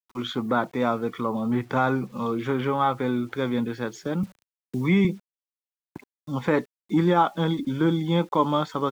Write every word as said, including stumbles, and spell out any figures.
pour se battre avec l'homme en métal. Euh, je, je me rappelle très bien de cette scène. Oui, en fait, il y a un, le lien commence à partir